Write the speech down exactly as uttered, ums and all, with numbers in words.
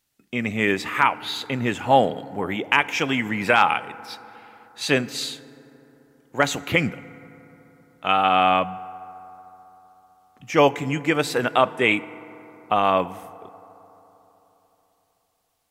in his house, in his home, where he actually resides since Wrestle Kingdom. Uh, Joe, can you give us an update of